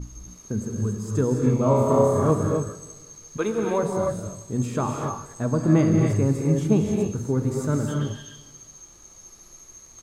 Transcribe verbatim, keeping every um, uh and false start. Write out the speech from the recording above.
since it would still be well frosted over, but even more so, in shock at what the man who stands in chains before the Son of Man